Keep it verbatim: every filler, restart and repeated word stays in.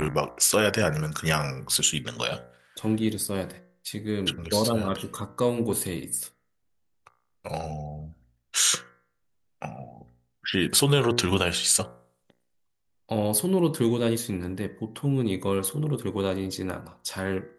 막 써야 돼? 아니면 그냥 쓸 수 있는 거야? 전기를 써야 돼. 지금 전기 너랑 써야 돼. 아주 가까운 곳에 있어. 어, 어, 혹시 손으로 들고 다닐 수 있어? 어, 손으로 들고 다닐 수 있는데 보통은 이걸 손으로 들고 다니지는 않아. 잘